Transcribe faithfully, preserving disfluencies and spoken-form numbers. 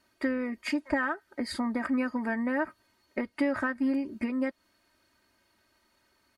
de Chita et son dernier gouverneur était Ravil Gunyat.